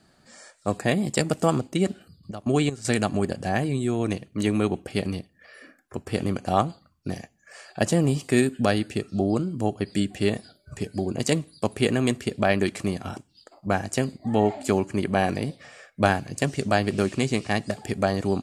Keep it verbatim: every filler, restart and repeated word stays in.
ok chắc bắt toán một tiết đọc mũi nhưng xây đọc mũi đợt đá nhưng vô nè nhưng mơ bột hiện nè bột hiện này mà đó nè ở chắc ní cứ bay phiệt bốn vô bay pi phiệt phiệt bốn ở chắc bột hiện nó miền phiệt bay đôi khỉ ở bà chắc bột chồi khỉ bàn ấy bà chắc phiệt bay việc đôi khỉ chẳng ai đặt phiệt bay rùm